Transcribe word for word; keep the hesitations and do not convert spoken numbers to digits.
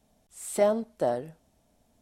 center